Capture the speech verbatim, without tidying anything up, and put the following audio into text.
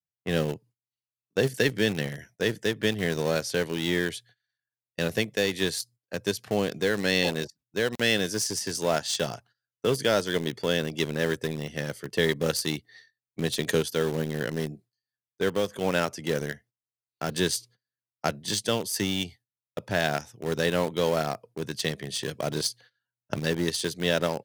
you know, they've they've been there. They've they've been here the last several years, and I think they just at this point their man is their man is this is his last shot. Those guys are going to be playing and giving everything they have for Terry Bussey. Mentioned Coach Thurwinger. I mean, they're both going out together. I just I just don't see a path where they don't go out with a championship. I just maybe it's just me. I don't